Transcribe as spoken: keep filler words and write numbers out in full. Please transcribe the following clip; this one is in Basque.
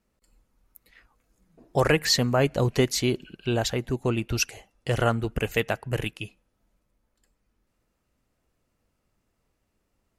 Horrek zenbait hautetsi lasaituko lituzke, erran du prefetak berriki.